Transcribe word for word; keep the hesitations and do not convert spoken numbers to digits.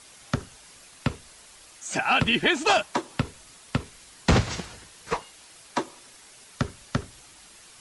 さあディフェンスだ。